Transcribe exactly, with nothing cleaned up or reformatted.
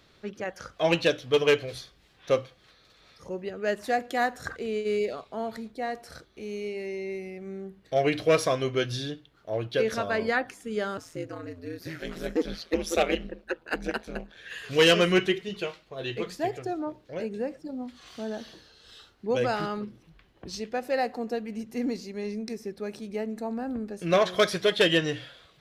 Henri quatre. Henri quatre, bonne réponse. Top. Trop bien. Bah, tu as quatre et Henri quatre et... Henri trois, c'est un nobody. Henri quatre, et Ravaillac, c'est un... c'est dans les deux. Exactement, ça rime. Exactement. Moyen mémotechnique, hein. À l'époque, exactement, ouais. Exactement. Voilà. Bon, bah... bah écoute... j'ai pas fait la comptabilité, mais j'imagine que c'est toi qui gagne quand même. Parce que... Non, je crois que c'est toi qui as gagné.